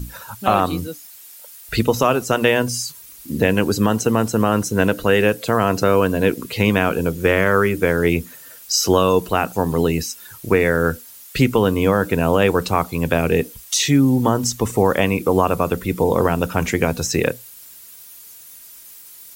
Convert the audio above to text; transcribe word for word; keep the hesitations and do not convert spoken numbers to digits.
Oh, um, Jesus. People saw it at Sundance. Then it was months and months and months. And then it played at Toronto. And then it came out in a very, very slow platform release where people in New York and L A were talking about it two months before any a lot of other people around the country got to see it.